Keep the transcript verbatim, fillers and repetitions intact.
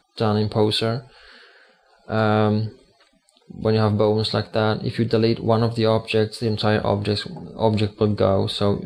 done in Poser. Um, when you have bones like that, if you delete one of the objects, the entire object object will go. So